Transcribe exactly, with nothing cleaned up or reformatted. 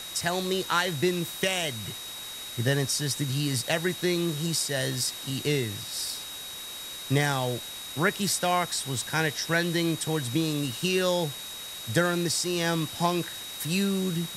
Tell me I've been fed. He then insisted he is everything he says he is. Now, Ricky Starks was kind of trending towards being the heel during the C M Punk feud